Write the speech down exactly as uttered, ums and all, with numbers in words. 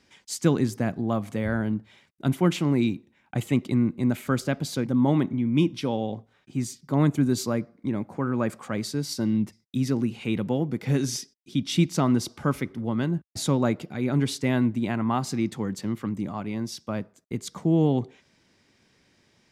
still is that love there. And unfortunately, I think in, in the first episode, the moment you meet Joel, he's going through this like, you know, quarter life crisis and easily hateable because he cheats on this perfect woman. So like, I understand the animosity towards him from the audience, but it's cool